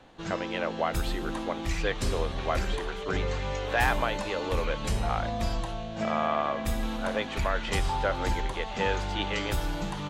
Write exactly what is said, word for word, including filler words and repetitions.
coming in at wide receiver twenty-six, so at wide receiver three, that might be a little bit too high. Um, I think Jamar Chase is definitely going to get his. T. Higgins